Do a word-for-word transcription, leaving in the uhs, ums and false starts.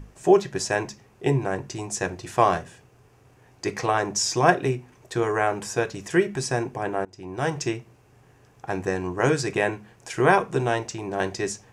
forty percent in nineteen seventy-five, declined slightly to around thirty-three percent by nineteen ninety, and then rose again throughout the nineteen nineties